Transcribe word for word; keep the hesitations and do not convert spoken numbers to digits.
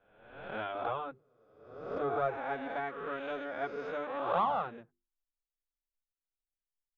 Don. So glad to have you back for another episode. Don.